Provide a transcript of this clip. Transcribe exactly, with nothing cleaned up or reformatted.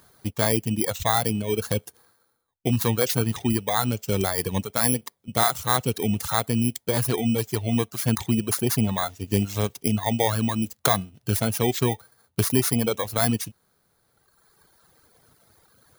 die tijd en die ervaring nodig hebt om zo'n wedstrijd in goede banen te leiden. Want uiteindelijk, daar gaat het om. Het gaat er niet per se om dat je honderd procent goede beslissingen maakt. Ik denk dat dat in handbal helemaal niet kan. Er zijn zoveel beslissingen dat als wij met z'n